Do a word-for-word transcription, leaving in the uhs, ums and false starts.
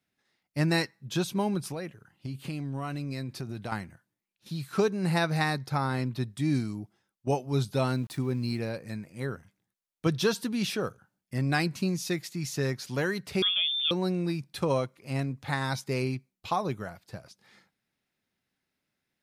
And that just moments later, he came running into the diner. He couldn't have had time to do what was done to Anita and Aaron. But just to be sure, in nineteen sixty-six, Larry Tate willingly took and passed a polygraph test.